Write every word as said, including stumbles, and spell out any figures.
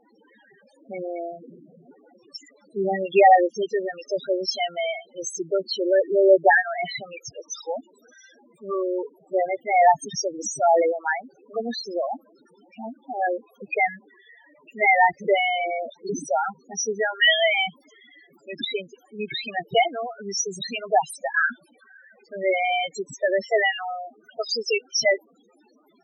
ואני הגיעה לתוכנית הזה מתוך איזה שהם סיבות שלא ידענו איך הם יתפתחו, והוא באמת נאלץ עכשיו לנסוע ליומיים, לא מחזור, אבל הוא כן נאלץ לנסוע, מה שזה אומר מבחינתנו, ושזכינו בהפתעה, ותצטרף אלינו, תוך שזה